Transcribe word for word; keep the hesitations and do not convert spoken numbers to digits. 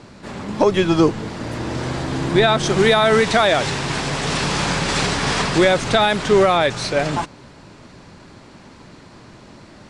How do you do? We are, we are retired. We have time to ride. And